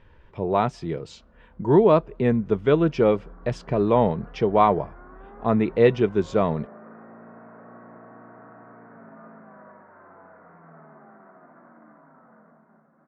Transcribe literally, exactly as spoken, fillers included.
Palacios grew up in the village of Escalon, Chihuahua, on the edge of the zone.